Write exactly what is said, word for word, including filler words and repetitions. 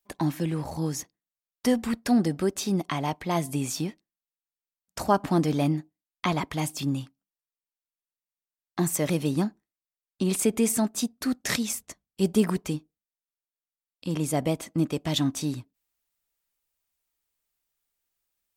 en velours rose, deux boutons de bottines à la place des yeux, trois points de laine à la place du nez. En se réveillant, il s'était senti tout triste et dégoûté. Élisabeth n'était pas gentille.